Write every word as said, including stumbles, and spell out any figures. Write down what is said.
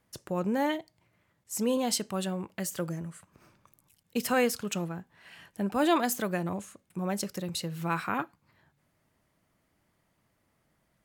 płodne, zmienia się poziom estrogenów. I to jest kluczowe. Ten poziom estrogenów w momencie, w którym się waha,